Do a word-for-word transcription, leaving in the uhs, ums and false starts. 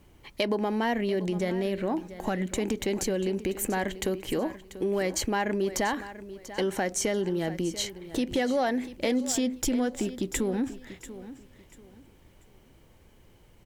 E boma mar Rio de Janeiro kod twenty twenty Olympics mar Tokyo, ng'wech mar mita elufu achiel mia abich. Kipyegon en chi Timothy Kitum